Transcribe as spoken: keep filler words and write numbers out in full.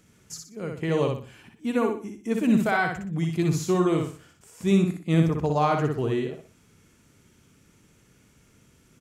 uh, Caleb, you know, if in fact we can sort of think anthropologically